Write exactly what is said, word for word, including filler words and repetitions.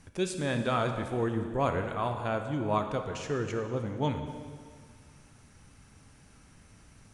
If this man dies before you've brought it, I'll have you locked up as sure as you're a living woman.